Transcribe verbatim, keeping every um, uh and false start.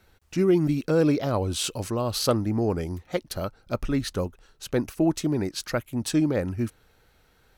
During the early hours of last Sunday morning, Hector, a police dog, spent forty minutes tracking two men who